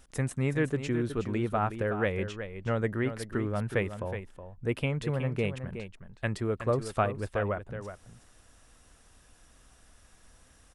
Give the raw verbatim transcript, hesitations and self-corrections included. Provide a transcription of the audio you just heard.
Since neither the Jews would leave off their rage, nor the Greeks prove unfaithful, they came to an engagement, and to a close fight with their weapons.